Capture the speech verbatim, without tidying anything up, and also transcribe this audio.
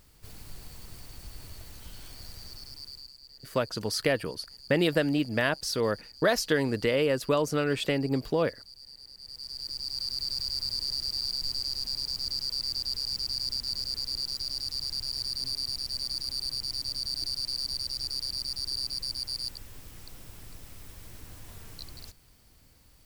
Flexible schedules. Many of them need maps or rest during the day, as well as an understanding employer.